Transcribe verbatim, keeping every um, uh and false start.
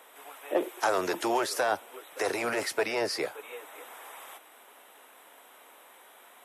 a donde tuvo esta terrible experiencia.